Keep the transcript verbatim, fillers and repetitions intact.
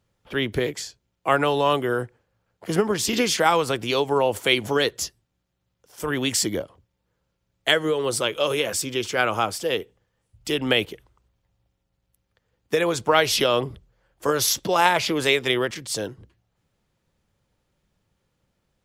three picks are no longer – because remember, C J Stroud was like the overall favorite three weeks ago. Everyone was like, oh, yeah, C J Stroud, Ohio State. Didn't make it. Then it was Bryce Young. For a splash, it was Anthony Richardson.